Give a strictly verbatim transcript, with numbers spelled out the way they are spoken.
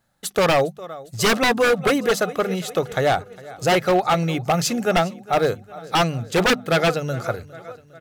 स्ट'राव जेब्लाबो बै बेसादफोरनि स्टक थाया जायखौ आंनि बांसिन गोनां आरो आं जोबोद रागा जोंनो ओंखारो।